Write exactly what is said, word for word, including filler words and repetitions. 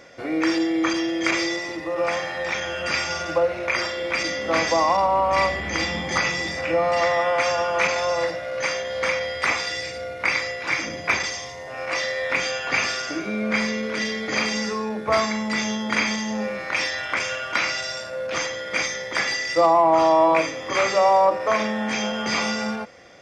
Sa